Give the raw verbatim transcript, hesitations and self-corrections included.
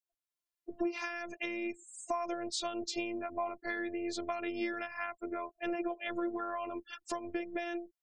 We have a father and son team that bought a pair of these about a year and a half ago, and they go everywhere on them, from Big Ben